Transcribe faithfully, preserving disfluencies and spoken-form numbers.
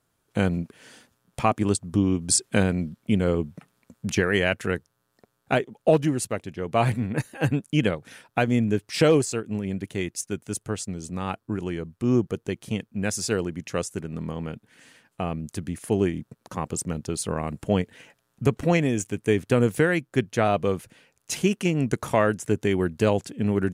and populist boobs and, you know, geriatric. I, all due respect to Joe Biden. And, you know, I mean, the show certainly indicates that this person is not really a boob, but they can't necessarily be trusted in the moment um, to be fully compos mentis or on point. The point is that they've done a very good job of taking the cards that they were dealt in order